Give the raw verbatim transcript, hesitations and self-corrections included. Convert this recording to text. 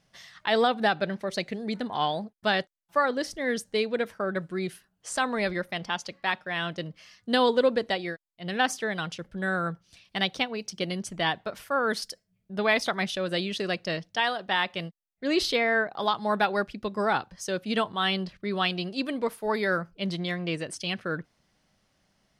I love that, but unfortunately I couldn't read them all. But for our listeners, they would have heard a brief summary of your fantastic background and know a little bit that you're an investor, an entrepreneur, and I can't wait to get into that. But first, the way I start my show is I usually like to dial it back and really share a lot more about where people grew up. So if you don't mind rewinding, even before your engineering days at Stanford,